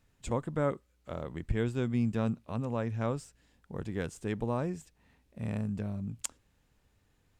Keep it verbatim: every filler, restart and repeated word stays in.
talk about uh, repairs that are being done on the lighthouse or to get it stabilized, and um,